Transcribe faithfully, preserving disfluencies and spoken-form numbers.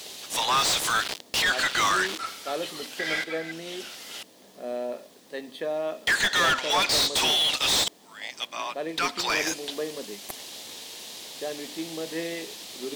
Philosopher Kierkegaard. Kierkegaard once told a story about Duckland.